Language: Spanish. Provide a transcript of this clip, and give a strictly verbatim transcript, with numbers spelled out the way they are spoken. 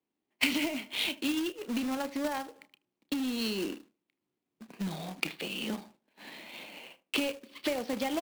Y vino a la ciudad y... No, qué feo. Qué feo. O sea, ya